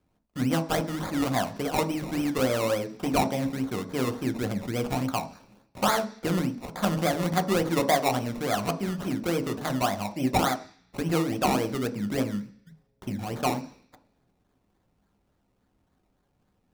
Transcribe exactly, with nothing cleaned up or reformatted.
引用该公司哈被奥地利的最高公司所做的事是很值得参考。他有你看出来，因为他这一次的报告很有出来，他第一次这一次看来哈是大全球五大的这个酒店品牌商。